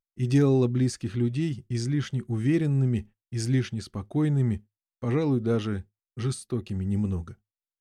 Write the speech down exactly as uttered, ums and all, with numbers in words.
и делала близких людей излишне уверенными, излишне спокойными, пожалуй, даже жестокими немного.